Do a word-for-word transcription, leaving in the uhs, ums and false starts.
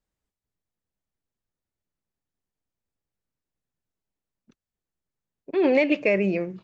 مم، نيلي كريم.